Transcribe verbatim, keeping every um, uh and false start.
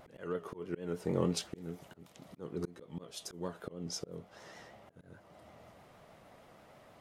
error code or anything on screen. I've not really got much to work on, so uh,